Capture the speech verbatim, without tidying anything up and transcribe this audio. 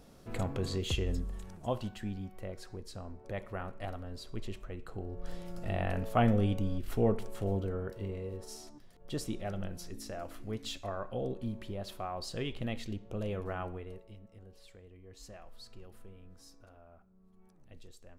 composition of the three D text with some background elements, which is pretty cool. And finally, the fourth folder is just the elements itself, which are all E P S files, so you can actually play around with it in Illustrator yourself, scale things, uh, adjust them